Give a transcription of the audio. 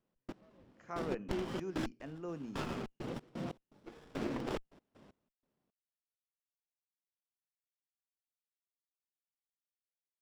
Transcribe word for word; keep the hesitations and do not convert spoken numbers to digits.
Karen, Julie, and Lonnie.